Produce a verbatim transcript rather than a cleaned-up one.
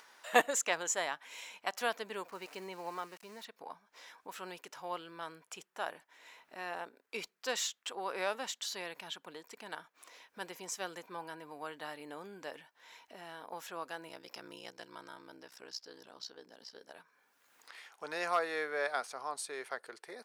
ska jag väl säga. Jag tror att det beror på vilken nivå man befinner sig på och från vilket håll man tittar. Eh, ytterst och överst så är det kanske politikerna, men det finns väldigt många nivåer där inunder. Eh, och frågan är vilka medel man använder för att styra och så vidare och så vidare. Och ni har ju, alltså Hans är ju fakultet